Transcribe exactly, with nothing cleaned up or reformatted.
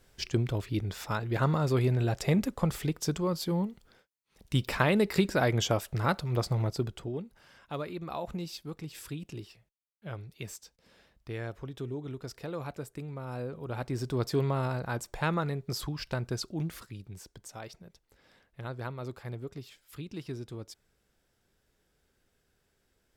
Stimmt auf jeden Fall. Wir haben also hier eine latente Konfliktsituation, die keine Kriegseigenschaften hat, um das nochmal zu betonen, aber eben auch nicht wirklich friedlich ähm, ist. Der Politologe Lucas Kello hat das Ding mal oder hat die Situation mal als permanenten Zustand des Unfriedens bezeichnet. Ja, wir haben also keine wirklich friedliche Situation.